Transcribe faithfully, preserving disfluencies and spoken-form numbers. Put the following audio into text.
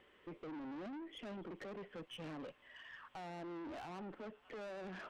femeie și a implicării sociale. Um, am fost uh,